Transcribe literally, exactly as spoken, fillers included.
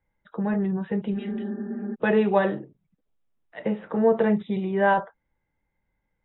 es como el mismo sentimiento, pero igual es como tranquilidad.